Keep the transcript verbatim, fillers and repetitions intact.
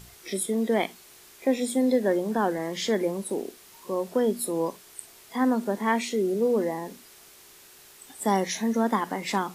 是军队，这支军队的领导人是领主和贵族，他们和他是一路人。在穿着打扮上，